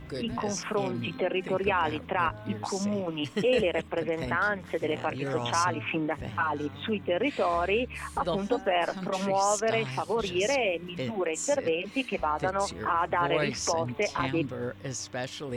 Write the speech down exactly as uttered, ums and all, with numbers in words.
i confronti territoriali tra i comuni e le rappresentanze delle parti sociali, sindacali sui territori, appunto per promuovere e favorire misure e interventi che vadano a dare risposte a dei